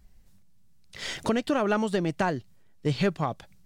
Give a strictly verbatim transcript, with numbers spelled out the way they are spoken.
Con Héctor hablamos de metal, de hip hop,